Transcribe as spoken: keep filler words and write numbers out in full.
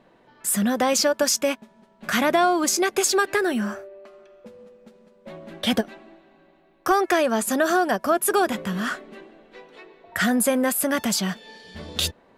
その代償として体を失ってしまったのよ。けど今回はその方が好都合だったわ。完全な姿じゃきっ